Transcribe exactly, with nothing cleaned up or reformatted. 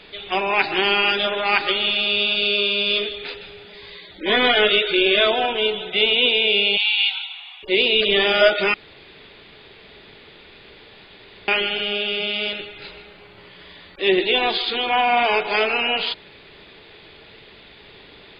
الرحمن الرحيم مالك يوم الدين إياك نستعين اهدنا الصراط المستقيم